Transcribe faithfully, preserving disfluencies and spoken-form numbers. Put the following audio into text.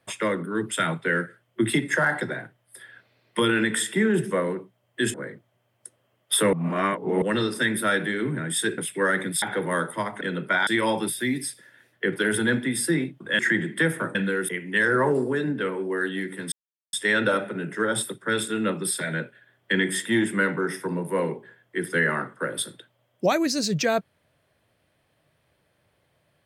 watchdog groups out there who keep track of that. But an excused vote is way. So uh, one of the things I do, I sit where I can back of our caucus in the back, see all the seats. If there's an empty seat, and treat it different. And there's a narrow window where you can stand up and address the president of the Senate and excuse members from a vote if they aren't present. Why was this a job?